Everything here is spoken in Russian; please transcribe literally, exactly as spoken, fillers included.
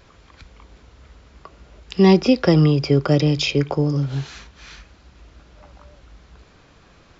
найди комедию горячие головы